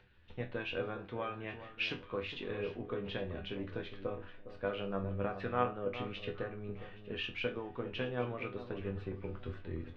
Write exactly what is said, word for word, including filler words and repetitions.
Też ewentualnie szybkość ukończenia, czyli ktoś, kto wskaże nam racjonalny oczywiście termin szybszego ukończenia, może dostać więcej punktów w tej